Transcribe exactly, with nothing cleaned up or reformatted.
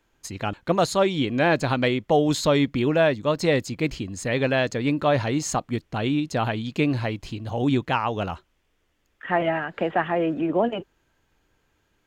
時間。咁啊，雖然咧就係未報稅表咧，如果即係自己填寫嘅咧，就應該喺十月底就係已經係填好要交噶啦。係啊，其實係如果你